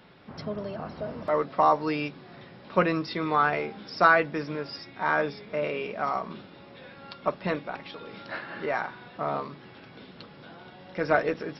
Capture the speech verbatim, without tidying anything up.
Totally awesome. I would probably put into my side business as a um, a pimp, actually. Yeah, because um, it's it's